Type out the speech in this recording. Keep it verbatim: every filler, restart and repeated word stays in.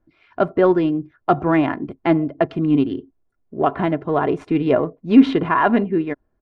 of building a brand and a community, what kind of Pilates studio you should have and who you're